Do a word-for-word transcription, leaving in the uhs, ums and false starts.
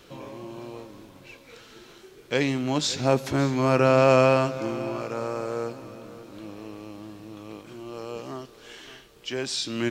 ای مصحف ورق ورق جسم